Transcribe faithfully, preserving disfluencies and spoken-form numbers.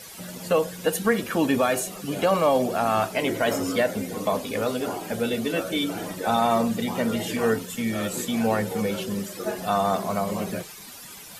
So that's a pretty cool device. We don't know uh, any prices yet about the availability, um, but you can be sure to see more information uh, on our YouTube